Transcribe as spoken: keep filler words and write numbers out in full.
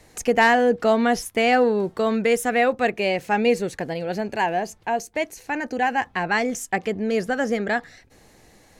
Què tal? Com esteu? Com bé sabeu, perquè fa mesos que teniu les entrades, els Pets fan aturada a Valls aquest mes de desembre